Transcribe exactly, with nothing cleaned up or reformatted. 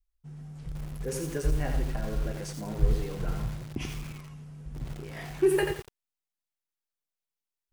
Doesn't doesn't that kind of look like a small Rosie O'Donnell? Yeah.